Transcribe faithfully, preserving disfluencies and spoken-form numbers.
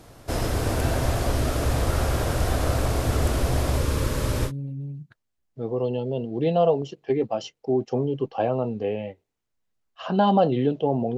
음, 왜 그러냐면 우리나라 음식 되게 맛있고 종류도 다양한데 하나만 일 년 동안 먹는